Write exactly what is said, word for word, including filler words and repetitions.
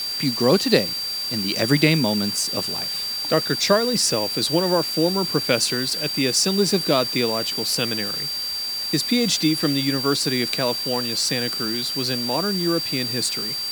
help you grow today in the everyday moments of life. Doctor Charlie Self is one of our former professors at the Assemblies of God Theological Seminary. His P H D from the University of California, Santa Cruz was in modern European history,